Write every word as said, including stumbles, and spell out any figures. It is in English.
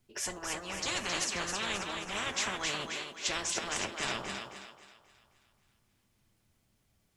And when you do this, your mind will naturally just let it go.